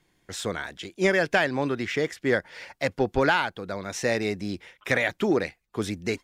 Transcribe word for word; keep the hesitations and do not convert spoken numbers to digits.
personaggi. In realtà il mondo di Shakespeare è popolato da una serie di creature cosiddette